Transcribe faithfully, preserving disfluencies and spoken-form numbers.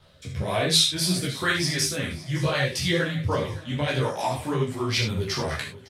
Surprise? This is the craziest thing. You buy a T R D Pro, you buy their off-road version of the truck.